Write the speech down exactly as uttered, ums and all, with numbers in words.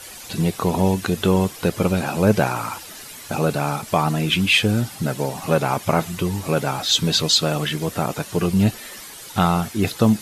někoho, kdo teprve hledá. Hledá Pána Ježíše, nebo hledá pravdu, hledá smysl svého života a tak podobně. A je v tom